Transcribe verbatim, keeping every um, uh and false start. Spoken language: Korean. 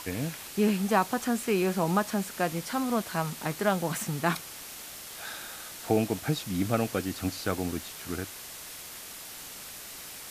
네. 예, 이제 아빠 찬스에 이어서 엄마 찬스까지 참으로 참 알뜰한 것 같습니다. 보험금 팔십이만 원까지 정치 자금으로 지출을 했.